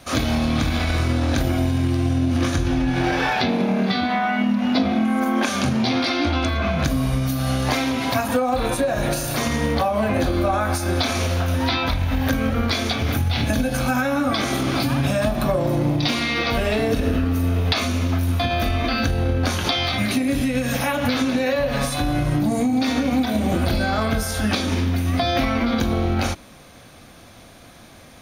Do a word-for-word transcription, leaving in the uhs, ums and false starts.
After all the checks are in the boxes and the clouds have grown red, you can hear happiness moving down the street.